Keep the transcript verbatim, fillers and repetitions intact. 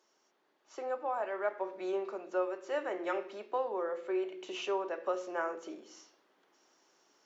Singapore had a rep of being conservative and young people were afraid to show their personalities